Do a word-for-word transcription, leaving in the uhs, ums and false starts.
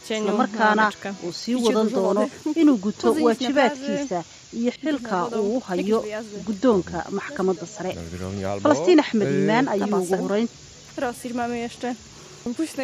isla markaana uu sii wadan doono inuu guto waajibaadkiisa iyo xilka uu hayo guddoonka maxkamadda sare. Falastiin Axmed Iimaan ayuu ugu horeyn